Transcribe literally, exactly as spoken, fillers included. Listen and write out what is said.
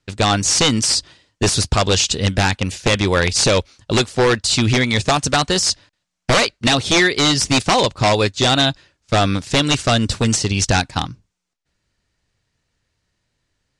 have gone since this was published in, back in February. So I look forward to hearing your thoughts about this. All right, now here is the follow-up call with Gianna from family fun twin cities dot com.